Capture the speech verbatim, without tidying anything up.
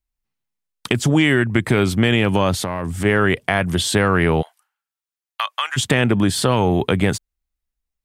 It's weird because many of us are very adversarial, uh, understandably so, against